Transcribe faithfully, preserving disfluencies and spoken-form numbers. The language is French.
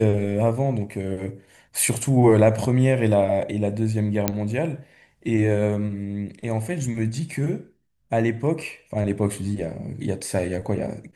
euh, avant, donc euh, surtout euh, la Première et la, et la Deuxième Guerre mondiale. Et, euh, et en fait, je me dis que à l'époque, enfin à l'époque, je dis, il y a, il y a de ça, il y a quoi?